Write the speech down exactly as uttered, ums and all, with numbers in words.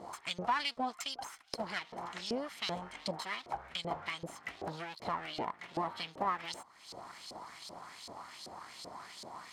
tools and valuable tips to help you find, enjoy, and advance your career. Work in progress.